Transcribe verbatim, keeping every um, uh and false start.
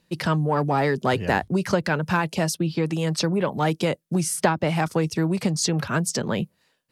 become more wired like yeah. that. We click on a podcast, we hear the answer, we don't like it, we stop it halfway through, we consume constantly.